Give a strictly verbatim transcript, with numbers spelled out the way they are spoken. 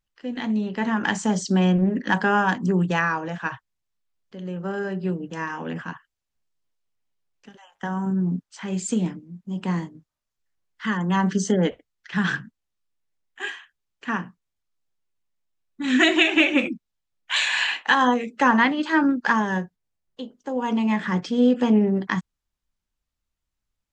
ขึ้นอันนี้ก็ทำ assessment แล้วก็อยู่ยาวเลยค่ะ deliver อยู่ยาวเลยค่ะก็เลยต้องใช้เสียงในการหางานพิเศษค่ะค่ะเอ่อก่อนหน้านี้ทำเอ่ออีกตัวหนึ่งอะค่ะที่เป็น